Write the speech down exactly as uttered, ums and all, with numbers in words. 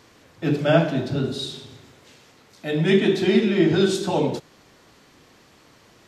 Ett märkligt hus. En mycket tydlig hustomt.